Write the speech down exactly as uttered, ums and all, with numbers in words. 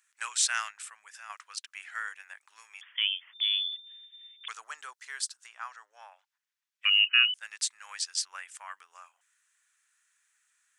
No sound from without was to be heard in that gloomy space, where the window pierced the outer wall, and its noises lay far below.